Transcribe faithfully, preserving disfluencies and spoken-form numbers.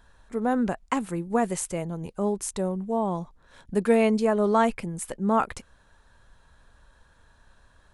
Remember every weather stain on the old stone wall, the grey and yellow lichens that marked it.